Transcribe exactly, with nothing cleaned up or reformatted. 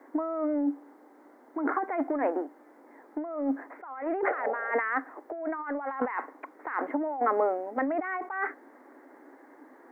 มึงมึงเข้าใจกูหน่อยดิมึงสองอาทิตย์ที่ผ่านมานะกูนอนวันละแบบสามชั่วโมงอะมึงมันไม่ได้ปะ